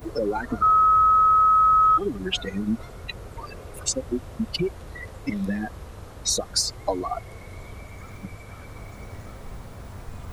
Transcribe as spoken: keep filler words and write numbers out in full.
with a lack of, I don't understand, but for some reason you can't, and that sucks a lot.